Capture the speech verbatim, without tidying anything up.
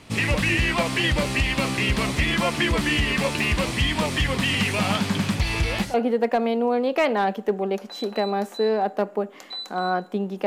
Viva, viva, viva, viva, viva, viva, viva, viva, viva, viva, viva, viva. Kalau kita tekan manual ni kan, kita boleh kecilkan masa ataupun uh, tinggikan